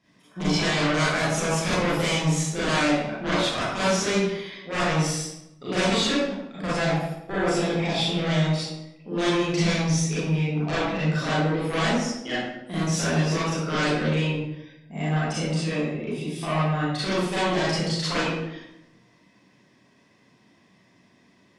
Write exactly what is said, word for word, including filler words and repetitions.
I'm saying we're not going to so a couple of things that I watch quite closely. One is leadership, because I've always had a passion around leading teams in, in open and collaborative ways. Yeah. And so there's lots of great reading, and I tend to, if you follow my Twitter feed, I tend to tweet